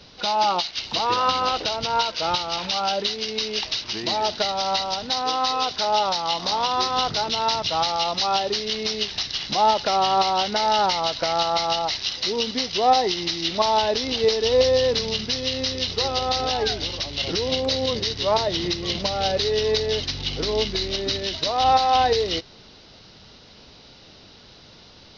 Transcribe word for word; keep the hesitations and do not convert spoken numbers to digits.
Makanaka Mwari, Makanaka, Makanaka Mwari, Makanaka, rumbidzwai Mwari ere, rumbidzwai, rumbidzwai Mwari, rumbidzwai.